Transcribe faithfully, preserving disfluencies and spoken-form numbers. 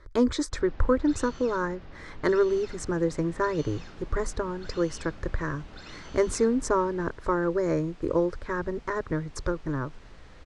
Anxious to report himself alive and relieve his mother's anxiety, he pressed on till he struck the path, and soon saw not far away the old cabin Abner had spoken of.